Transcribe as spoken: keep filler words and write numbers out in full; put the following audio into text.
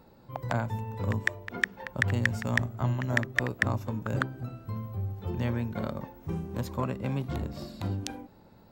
F O. Okay, so I'm gonna put alphabet. There we go. Let's go to images.